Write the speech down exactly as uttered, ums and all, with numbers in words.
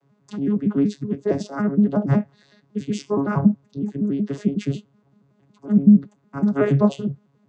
You'll be greeted with this arrow dot net. If you scroll down, you can read the features. And at the very bottom,